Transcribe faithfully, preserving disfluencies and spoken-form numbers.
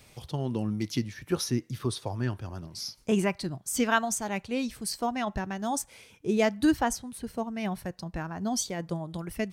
important dans le métier du futur, c'est il faut se former en permanence. Exactement. C'est vraiment ça la clé. Il faut se former en permanence. Et il y a deux façons de se former en fait en permanence. Il y a dans, dans le fait